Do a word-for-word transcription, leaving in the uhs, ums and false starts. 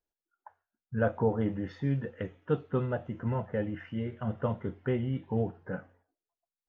La Corée du Sud est automatiquement qualifiée en tant que pays hôte.